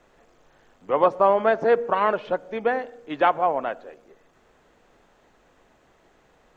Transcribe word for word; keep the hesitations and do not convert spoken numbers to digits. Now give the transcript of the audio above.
व्यवस्थाओं में से प्राण शक्ति में इजाफा होना चाहिए।